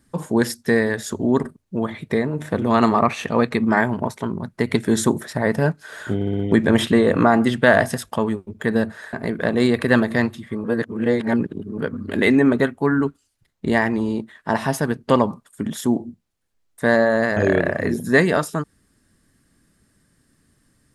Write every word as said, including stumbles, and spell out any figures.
في وسط صقور وحيتان، فاللي هو انا معرفش اواكب معاهم اصلا واتاكل في سوق في ساعتها. مم. ويبقى مش ليا، ما عنديش بقى اساس قوي وكده. يبقى ليا كده مكانتي في مبادئ الكليه جنب، لان المجال كله يعني على حسب الطلب في السوق. ايوه، دي حقيقة. فازاي اصلا